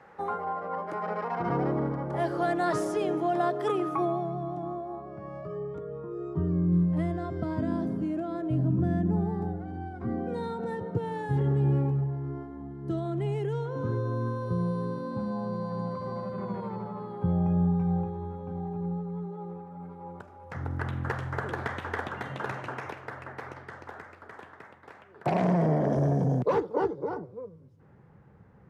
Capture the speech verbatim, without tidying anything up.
Έχω ένα σύμβολο ακριβό, ένα παράθυρο ανοιγμένο να με παίρνει το όνειρο.